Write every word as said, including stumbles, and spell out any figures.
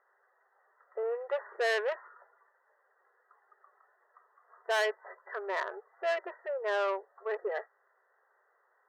Index service starts command. So just so you know, we're here.